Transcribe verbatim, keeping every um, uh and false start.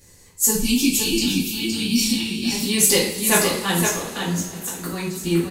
So thank you, Katie. I've used it several times. I'm going to be